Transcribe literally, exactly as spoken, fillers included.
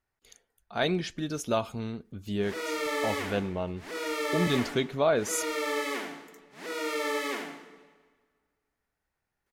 Eingespieltes Lachen wirkt, auch wenn man um den Trick weiß.